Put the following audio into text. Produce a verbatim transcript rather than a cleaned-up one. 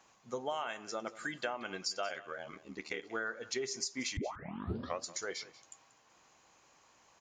The lines on a predominance diagram indicate where adjacent species are in concentration.